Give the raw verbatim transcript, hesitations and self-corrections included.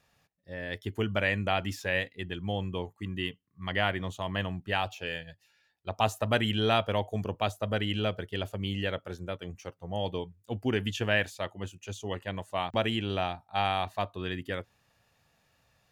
eh, che quel brand ha di sé e del mondo. Quindi magari, non so, a me non piace la pasta Barilla, però compro pasta Barilla perché la famiglia è rappresentata in un certo modo, oppure viceversa, come è successo qualche anno fa. Barilla ha fatto delle dichiarazioni